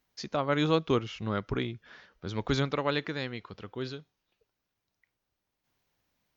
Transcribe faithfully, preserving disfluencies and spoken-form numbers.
citar vários autores, não é por aí. Mas uma coisa é um trabalho académico, outra coisa